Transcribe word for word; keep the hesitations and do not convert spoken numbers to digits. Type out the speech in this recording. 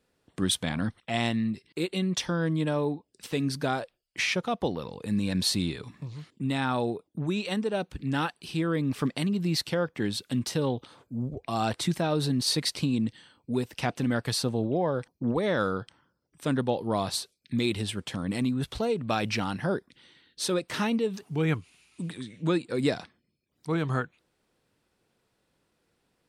Bruce Banner. And it, in turn, you know, things got shook up a little in the M C U. Mm-hmm. Now, we ended up not hearing from any of these characters until uh, two thousand sixteen with Captain America Civil War, where Thunderbolt Ross made his return, and he was played by John Hurt. So it kind of... William. Well, uh, yeah. William Hurt.